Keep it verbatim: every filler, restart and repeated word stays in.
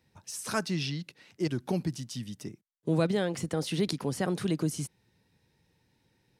stratégique et de compétitivité. On voit bien que c'est un sujet qui concerne tout l'écosystème.